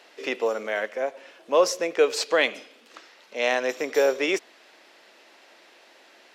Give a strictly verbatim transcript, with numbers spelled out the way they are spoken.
People in America, most think of spring, and they think of the